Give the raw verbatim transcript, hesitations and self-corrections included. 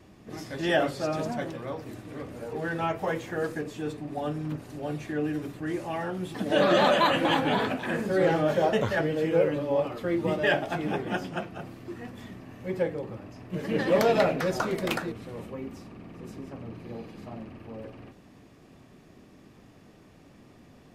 Yeah, so just type the rope. We're not quite sure if it's just one one cheerleader with three arms, or three arms cheerleaders, or three one yeah. cheerleaders. We take all kinds. Well done. Let's keep it. So it waits to see someone feel to sign for it.